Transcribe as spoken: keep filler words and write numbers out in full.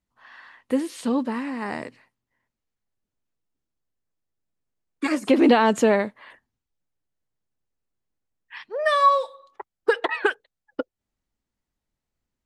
This is so bad. Yes, give me the answer. No.